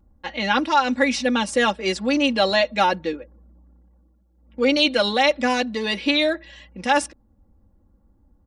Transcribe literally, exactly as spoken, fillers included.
and I'm talking, I'm preaching to myself, is we need to let God do it. We need to let God do it here in Tuscaloosa.